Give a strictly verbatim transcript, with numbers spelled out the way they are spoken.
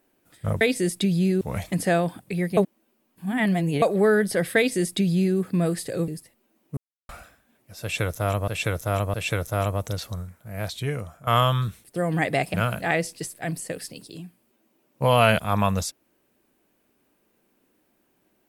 oh. phrases do you, Boy. and so you're getting, what words or phrases do you most overuse? I guess I should have thought about, I should have thought about, I should have thought about this one. I asked you. Um, Throw them right back in. Not, I was just, I'm so sneaky. Well, I, I'm on this.